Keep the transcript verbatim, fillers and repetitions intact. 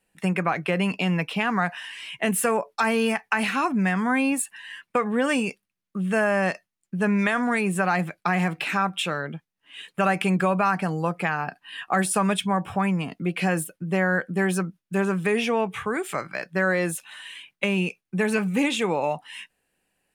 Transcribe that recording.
think about getting in the camera. And so I I have memories, but really the the memories that I've I have captured that I can go back and look at are so much more poignant because there there's a there's a visual proof of it. There is a there's a visual